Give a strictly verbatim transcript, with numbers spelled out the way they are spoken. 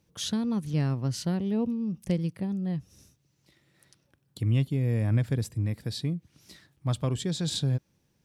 Ξαναδιάβασα, λέω τελικά ναι. Και μια και ανέφερες στην έκθεση, μας παρουσίασες